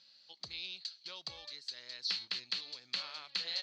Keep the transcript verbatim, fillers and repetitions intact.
Me, your bogus ass, you been doing my best.